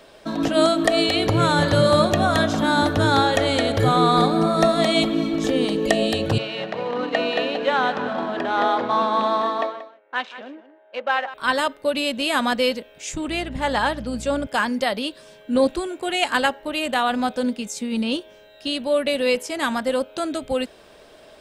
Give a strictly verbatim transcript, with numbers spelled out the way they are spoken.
আসুন এবার আলাপ করিয়ে দিই আমাদের সুরের ভেলার দুজন কান্ডারি। নতুন করে আলাপ করিয়ে দেওয়ার মতন কিছুই নেই। কিবোর্ডে রয়েছেন আমাদের অত্যন্ত